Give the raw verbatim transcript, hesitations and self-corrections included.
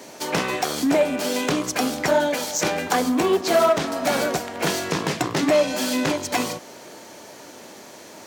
Maybe it's because I need your love. Maybe it's because